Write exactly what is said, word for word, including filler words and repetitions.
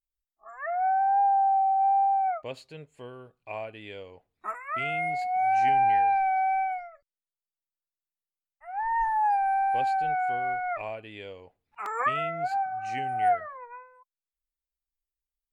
Bustin' Fur Audio. Beans Junior Bustin' Fur Audio. Beans Junior